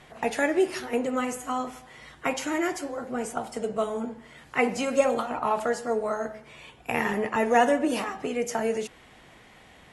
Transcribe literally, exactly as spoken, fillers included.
I try to be kind to myself. I try not to work myself to the bone. I do get a lot of offers for work, and I'd rather be happy, to tell you the truth.